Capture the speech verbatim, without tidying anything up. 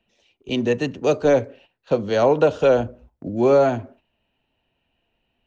En dit het ook 'n geweldige hoë